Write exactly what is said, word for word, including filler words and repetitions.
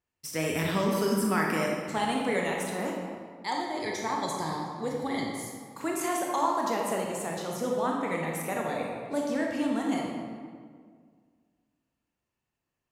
Stay at Whole Foods Market. Planning for your next trip? Elevate your travel style with Quince. Quince has all the jet-setting essentials you'll want for your next getaway, like European linen,